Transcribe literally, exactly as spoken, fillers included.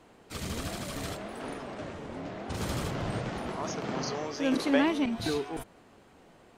Nossa, temos um umzinho bem... Gente.